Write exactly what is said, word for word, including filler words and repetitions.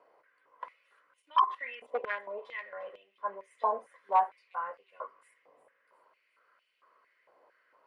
Small trees began regenerating from the stumps left by the goats.